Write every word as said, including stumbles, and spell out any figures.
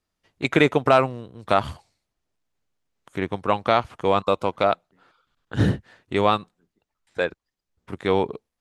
E queria comprar um, um carro. Queria comprar um carro porque eu ando de autocarro. Eu ando, sério, porque eu,